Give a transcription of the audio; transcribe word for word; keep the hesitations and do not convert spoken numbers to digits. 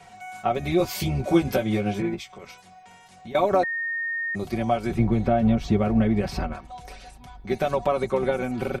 ha vendido cincuenta millones de discos. Y ahora, cuando tiene más de cincuenta años, llevar una vida sana. Guetta no para de colgar en